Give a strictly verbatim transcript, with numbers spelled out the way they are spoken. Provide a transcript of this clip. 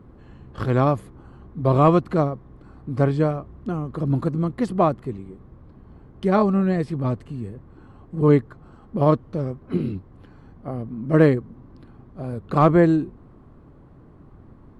खिलाफ बगावत का दर्जा का मुकदमा किस बात के लिए, क्या उन्होंने ऐसी बात की है? वो एक बहुत बड़े काबिल